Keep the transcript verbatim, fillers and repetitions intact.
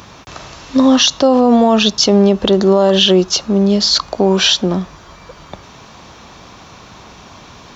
Ну а что вы можете мне предложить? Мне скучно.